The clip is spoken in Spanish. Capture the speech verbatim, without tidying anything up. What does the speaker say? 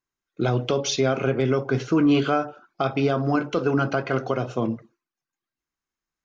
La autopsia reveló que Zúñiga había muerto de un ataque al corazón.